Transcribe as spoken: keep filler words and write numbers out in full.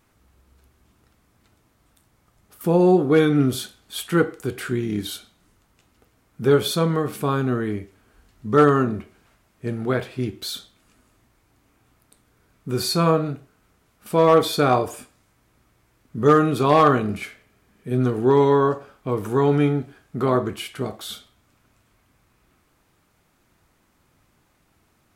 Fall winds strip the trees, their summer finery burned in wet heaps. The sun, far south, burns orange in the roar of roaming garbage trucks.